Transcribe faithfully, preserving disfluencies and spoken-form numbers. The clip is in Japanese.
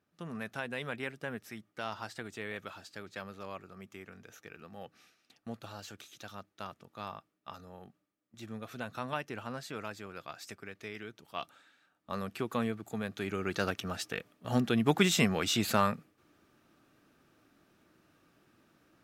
とのね対談、今リアルタイムでツイッターハッシュタグ ジェイウェーブ ハッシュタグジャムザワールド見ているんですけれども、もっと話を聞きたかったとか、あの自分が普段考えている話をラジオでしてくれているとか、あの共感を呼ぶコメントいろいろいただきまして、本当に僕自身も石井さん